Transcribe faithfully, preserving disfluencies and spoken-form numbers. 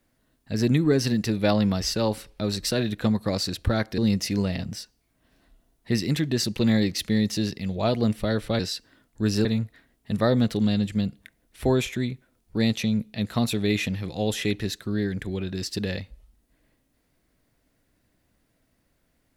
As a new resident to the Valley myself, I was excited to come across his practice in resiliency lands. His interdisciplinary experiences in wildland firefighting, resiliency, environmental management, forestry, ranching, and conservation have all shaped his career into what it is today.